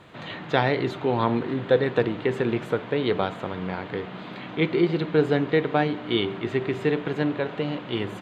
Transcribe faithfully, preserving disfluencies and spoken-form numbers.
चाहे इसको हम इतने तरीके से लिख सकते हैं, ये बात समझ में आ गई। इट इज़ रिप्रेजेंटेड बाय ए, इसे किससे रिप्रेजेंट करते हैं? ए से।